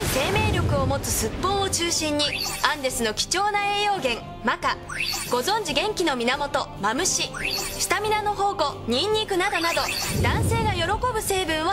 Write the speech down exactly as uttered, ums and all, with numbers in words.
生命力を持つすっぽんを中心にアンデスの貴重な栄養源マカ、ご存知元気の源マムシ、スタミナの宝庫ニンニクなどなど男性が喜ぶ成分を